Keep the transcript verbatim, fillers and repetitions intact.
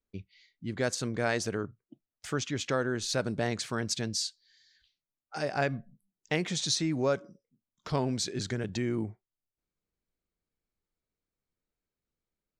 You've got some guys that are first-year starters, Sevyn Banks, for instance. I, I'm anxious to see what Combs is going to do